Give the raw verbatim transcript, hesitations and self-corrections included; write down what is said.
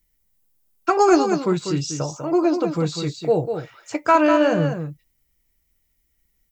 한국에서도 볼 수 있어. 한국에서도 볼 수 있고 색깔은